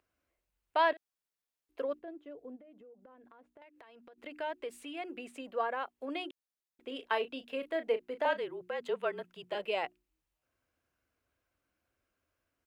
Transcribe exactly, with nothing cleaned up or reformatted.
भारत स्त्रोतन च उं'दे जोगदान आस्तै टाइम पत्रिका ते सी एन बी सी द्वारा उ'नें गी भारती आई टी खेतर दे पिता दे रूपै च वर्णत कीता गेआ ऐ।